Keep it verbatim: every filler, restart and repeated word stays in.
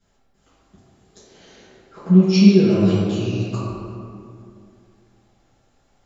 включи романтик